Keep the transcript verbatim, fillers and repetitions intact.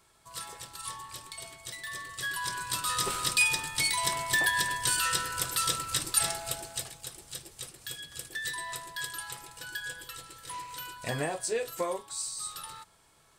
And that's it, folks.